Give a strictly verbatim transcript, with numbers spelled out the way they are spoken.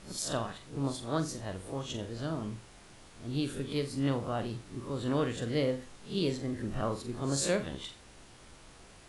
start, who must once have had a fortune of his own, and he forgives nobody, because in order to live, he has been compelled to become a servant.